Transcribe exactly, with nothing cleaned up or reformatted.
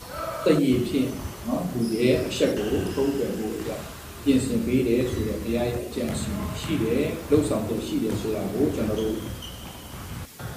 တရေဖြင့်နော်လူရဲ့အချက်ကိုထုံးပြန်ဖို့အတွက်ပြင်ဆင်ပေးတယ်ဆိုတော့တရားရဲ့အကျင့်ရှိတယ်လှုပ်ဆောင်ဖို့ရှိတယ်ဆိုတာကိုကျွန်တော်တို့